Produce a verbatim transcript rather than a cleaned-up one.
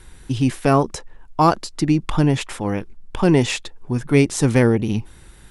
he felt, ought to be punished for it, punished with great severity.